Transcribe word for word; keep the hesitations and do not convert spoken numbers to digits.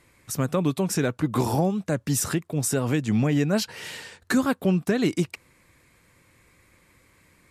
Ce matin, d'autant que c'est la plus grande tapisserie conservée du Moyen-Âge. Que raconte-t-elle et